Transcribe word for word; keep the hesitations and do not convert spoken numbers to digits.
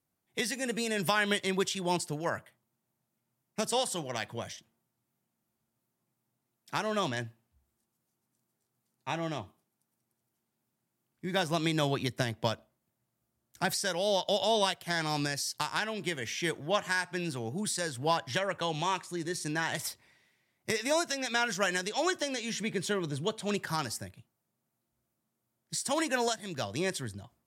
Is it going to be an environment in which he wants to work? That's also what I question. I don't know, man. I don't know. You guys let me know what you think, but I've said all, all, all I can on this. I, I don't give a shit what happens or who says what. Jericho, Moxley, this and that. It's, it, the only thing that matters right now, the only thing that you should be concerned with is what Tony Khan is thinking. Is Tony going to let him go? The answer is no.